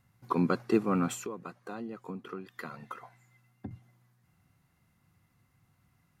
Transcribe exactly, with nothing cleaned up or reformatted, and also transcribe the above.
Combatteva una sua battaglia contro il cancro.